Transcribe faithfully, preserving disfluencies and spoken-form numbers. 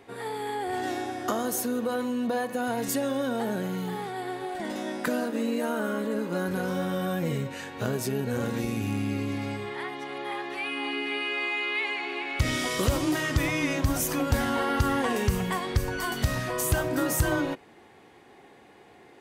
आंसू बन बहता जाए, कभी यार बनाए अजनबी। हमने भी मुस्कुराए सबको संग